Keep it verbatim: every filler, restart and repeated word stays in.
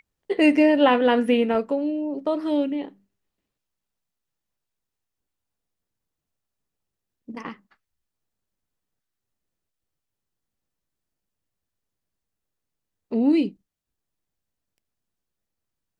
Ừ, cứ làm làm gì nó cũng tốt hơn ấy ạ. Dạ. Ui.